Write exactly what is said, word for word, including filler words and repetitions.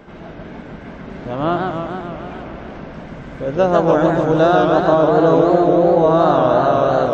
تمام. فذهبوا عند فلان وقالوا له